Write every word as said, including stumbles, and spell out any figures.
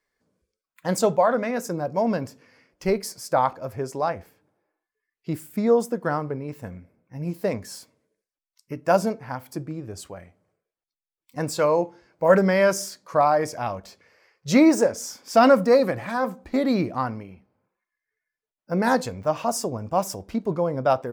And so Bartimaeus in that moment takes stock of his life. He feels the ground beneath him and he thinks, it doesn't have to be this way. And so Bartimaeus cries out, Jesus, Son of David, have pity on me. Imagine the hustle and bustle, people going about their